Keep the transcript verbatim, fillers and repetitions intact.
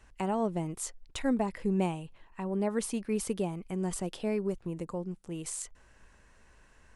At all events, turn back who may, I will never see Greece again unless I carry with me the Golden Fleece.